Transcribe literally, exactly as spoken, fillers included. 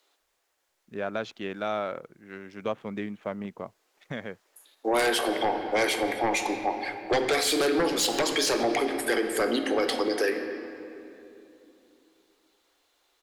Et à l'âge qui est là, je, je dois fonder une famille, quoi. Ouais, je comprends. Ouais, je comprends, je comprends. Moi, personnellement, je me sens pas spécialement prêt pour faire une famille, pour être honnête avec vous.